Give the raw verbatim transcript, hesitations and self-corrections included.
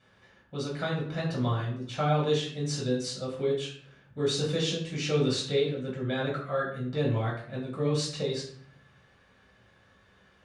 was a kind of pantomime, the childish incidents of which were sufficient to show the state of the dramatic art in Denmark and the gross taste